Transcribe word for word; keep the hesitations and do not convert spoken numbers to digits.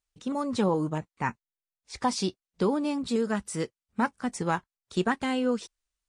赤門城を奪った。しかし、同年じゅうがつ、マッカツは騎馬隊を